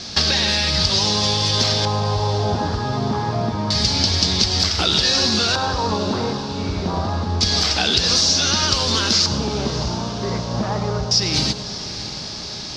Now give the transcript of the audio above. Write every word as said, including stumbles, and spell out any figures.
Back home, a little mud on the windshield, a little sun on my skin.